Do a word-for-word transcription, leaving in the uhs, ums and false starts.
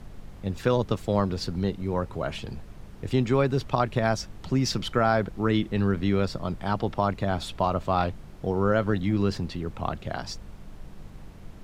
and fill out the form to submit your question. If you enjoyed this podcast, please subscribe, rate, and review us on Apple Podcasts, Spotify, or wherever you listen to your podcast.